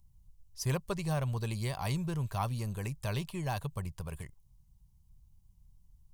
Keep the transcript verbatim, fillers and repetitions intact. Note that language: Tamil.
சிலப்பதிகாரம் முதலிய ஐம்பெருங் காவியங்களைத் தலைகீழாகப் படித்தவர்கள்.